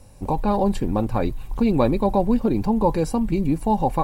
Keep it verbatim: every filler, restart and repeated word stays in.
國家安全問題，佢認為美國國會去年通過嘅芯片與科學法